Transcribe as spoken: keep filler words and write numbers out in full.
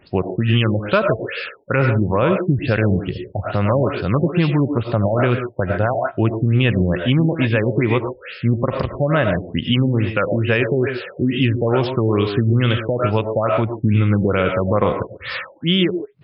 Вот в Соединенных Штатах развивающиеся рынки остановятся, но точнее будут останавливаться тогда очень медленно. Именно из-за этой вот непропорциональности, именно из-за, из-за этого, из-за того, что Соединенные Штаты вот так вот сильно набирают обороты. И